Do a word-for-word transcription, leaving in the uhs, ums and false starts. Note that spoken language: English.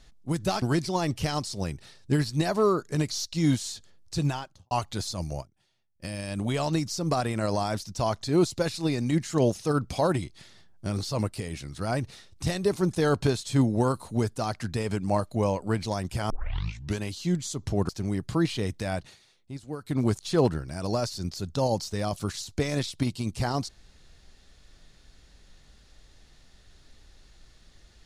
With Doctor Ridgeline Counseling, there's never an excuse to not talk to someone. And we all need somebody in our lives to talk to, especially a neutral third party on some occasions, right? Ten different therapists who work with Doctor David Markwell at Ridgeline Counseling have been a huge supporter, and we appreciate that. He's working with children, adolescents, adults. They offer Spanish-speaking counseling.